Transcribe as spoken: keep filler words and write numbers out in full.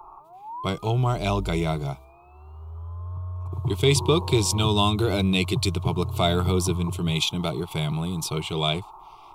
by Omar L. Gallaga. Your Facebook is no longer a naked to the public fire hose of information about your family and social life.